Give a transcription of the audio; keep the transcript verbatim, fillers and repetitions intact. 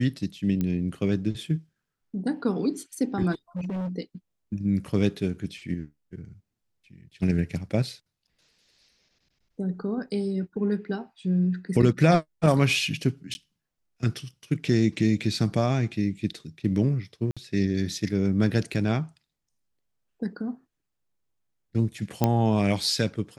cuite et tu mets une, une crevette dessus. D'accord, oui, ça, c'est pas mal. Je vais noter. Une crevette que tu, que tu, tu enlèves la carapace. D'accord. Et pour le plat, je... qu'est-ce Pour que... le plat, alors moi, je, je te- je- un tru- truc qui est, qui est- qui est sympa et qui est, qui est tr- qui est bon, je trouve, c'est c'est le magret de canard. D'accord. Donc tu prends, alors c'est à peu près